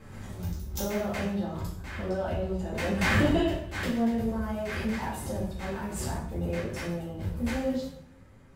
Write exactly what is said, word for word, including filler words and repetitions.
A little angel. A little angel token. One of my contestants from X Factor gave it to me. His name is